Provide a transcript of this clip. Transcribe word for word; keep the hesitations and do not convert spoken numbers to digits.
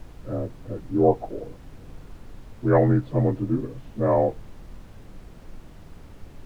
at, at your core. We all need someone to do this. Now,